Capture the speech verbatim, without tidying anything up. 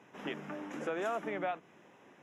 So the other thing about